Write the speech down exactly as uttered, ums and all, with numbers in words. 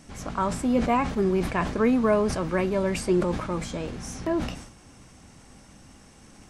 So I'll see you back when we've got three rows of regular single crochets. Okay.